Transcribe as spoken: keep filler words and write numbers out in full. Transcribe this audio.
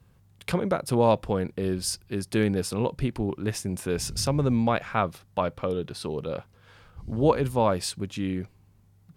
coming back to our point is is doing this, and a lot of people listening to this, some of them might have bipolar disorder. What advice would you